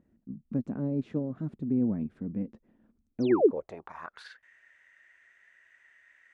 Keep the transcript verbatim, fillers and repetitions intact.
but I shall have to be away for a bit. A week or two, perhaps.